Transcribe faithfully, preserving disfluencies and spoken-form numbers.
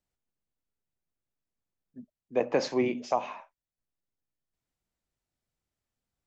ده التسويق صح.